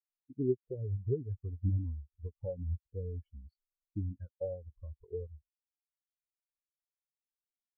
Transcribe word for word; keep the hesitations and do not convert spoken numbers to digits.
It will require a great effort of memory to recall my explorations, being at all the proper order.